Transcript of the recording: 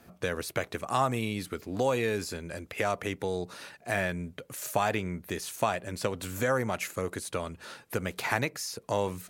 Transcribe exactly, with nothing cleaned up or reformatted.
their respective armies with lawyers and, and P R people and fighting this fight. And so it's very much focused on the mechanics of